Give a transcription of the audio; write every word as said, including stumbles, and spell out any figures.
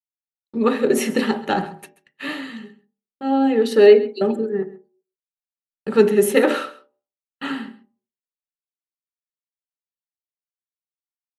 Morreu desidratado. Ai, eu chorei tanto, né. Aconteceu?